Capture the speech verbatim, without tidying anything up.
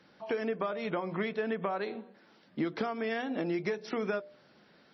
to anybody, you don't greet anybody. You come in and you get through that